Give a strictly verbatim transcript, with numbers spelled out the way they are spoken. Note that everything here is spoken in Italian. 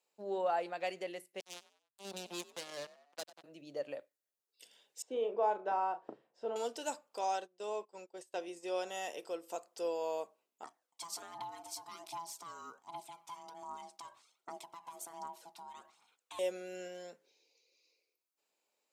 Tu hai magari delle esperienze simili, se vuoi condividerle. Sì, guarda, sono molto d'accordo con questa visione e col fatto... Ah. Cioè, secondo me adesso anche sto riflettendo molto, anche poi pensando al futuro. Ehm,